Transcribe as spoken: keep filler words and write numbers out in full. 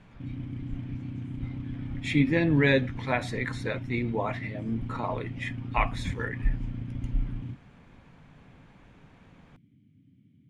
She then read classics at the Wadham College, Oxford.